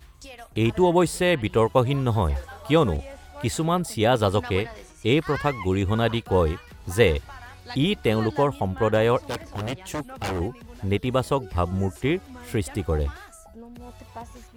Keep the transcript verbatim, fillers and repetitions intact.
এইটো অৱশ্যে বিতৰ্কহীন নহয়, কিয়নো কিছুমান শিয়া যাজকে এই প্ৰথাক গৰিহণা দি কয় যে ই তেওঁলোকৰ সম্প্ৰদায়ৰ এক অনিচ্ছুক আৰু নেতিবাচক ভাবমূৰ্তিৰ সৃষ্টি কৰে।